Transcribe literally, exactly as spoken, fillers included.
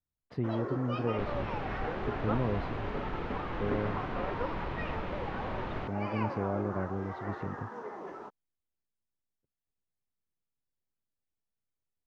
Sí, yo también creo eso. Supongo eso. Pero supongo que no se va a valorar lo suficiente.